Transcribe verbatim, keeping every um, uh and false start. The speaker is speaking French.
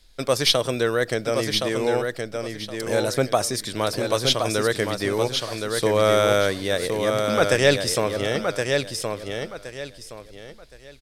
La semaine passée, je suis en train de rec un dernier vidéo. Euh, la semaine passée, excuse-moi, la semaine passée, je suis en train de rec une vidéo. So, euh, il y a, y a beaucoup de matériel qui s'en vient. Matériel qui s'en vient. Matériel qui s'en vient.